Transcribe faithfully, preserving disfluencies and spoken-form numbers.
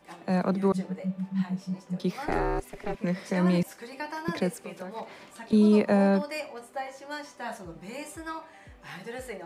odbyło w takich sekretnych miejsc i